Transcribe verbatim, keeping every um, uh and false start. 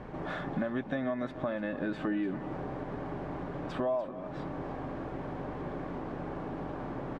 And everything on this planet is for you. It's for all of us.